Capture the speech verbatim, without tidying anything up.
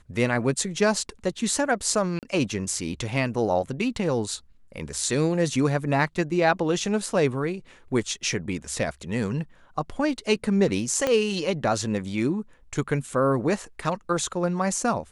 then I would suggest that you set up some agency to handle all the details. And as soon as you have enacted the abolition of slavery, which should be this afternoon, appoint a committee, say a dozen of you, to confer with Count Erskine and myself.